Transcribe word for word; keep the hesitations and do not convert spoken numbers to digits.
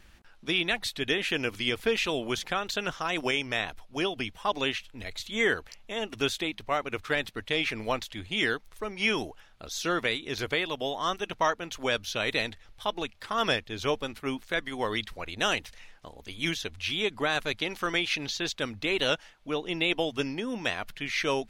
The next edition of the official Wisconsin Highway Map will be published next year, and the State Department of Transportation wants to hear from you. A survey is available on the department's website, and public comment is open through February twenty-ninth. Oh, the use of geographic information system data will enable the new map to show